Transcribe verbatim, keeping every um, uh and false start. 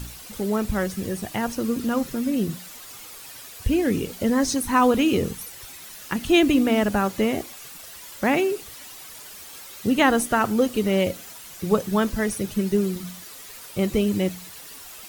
for one person is an absolute no for me. Period. And that's just how it is. I can't be mad about that, right? We got to stop looking at what one person can do and thinking that